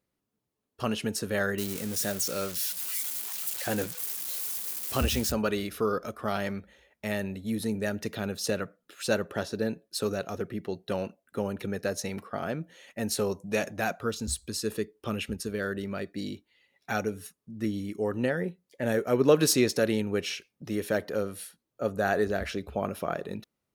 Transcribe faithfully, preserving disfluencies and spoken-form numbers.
punishment severity in the sense of kind of punishing somebody for a crime and using them to kind of set a set a precedent so that other people don't go and commit that same crime. And so that that person's specific punishment severity might be out of the ordinary. And I, I would love to see a study in which the effect of of that is actually quantified. And